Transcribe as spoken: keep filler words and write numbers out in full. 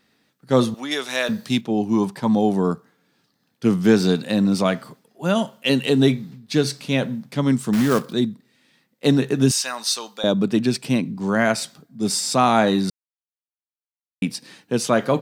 Because we have had people who have come over to visit and is like, well, and, and they just can't, coming from Europe, they, and this sounds so bad, but they just can't grasp the size. It's like, okay,